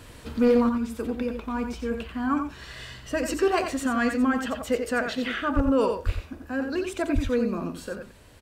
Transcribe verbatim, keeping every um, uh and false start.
realise that will be applied to your account. So it's a good exercise, and my top tip to actually have a look at least every three months of